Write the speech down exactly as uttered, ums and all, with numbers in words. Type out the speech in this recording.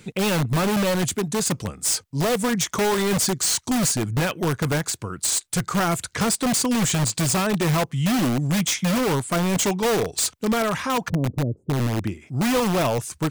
and money management disciplines. Leverage Corient's exclusive network of experts to craft custom solutions designed to help you reach your financial goals, no matter how complex they may be. Real wealth